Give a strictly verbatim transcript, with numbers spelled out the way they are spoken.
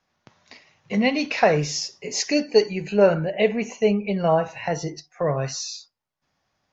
In any case, it's good that you've learned that everything in life has its price.